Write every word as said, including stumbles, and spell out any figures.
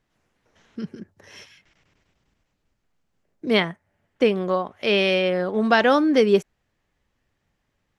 Mira, tengo, eh, un varón de diez